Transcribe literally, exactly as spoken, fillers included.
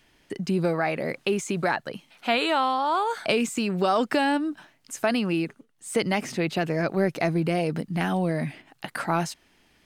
Devo writer, A C Bradley. Hey, y'all. A C, welcome. It's funny, we sit next to each other at work every day, but now we're across